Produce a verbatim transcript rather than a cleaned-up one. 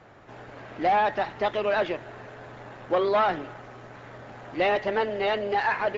لا تحتقر الأجر. والله لا يتمنين أحد